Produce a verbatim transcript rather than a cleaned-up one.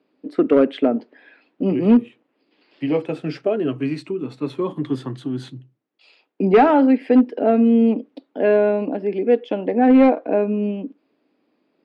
zu Deutschland. Mhm. Richtig. Wie läuft das in Spanien ab? Wie siehst du das? Das wäre auch interessant zu wissen. Ja, also ich finde, ähm, ähm, also ich lebe jetzt schon länger hier, ähm,